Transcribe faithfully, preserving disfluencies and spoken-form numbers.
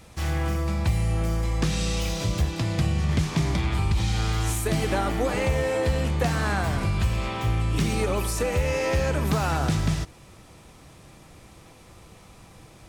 Se da vuelta y observa.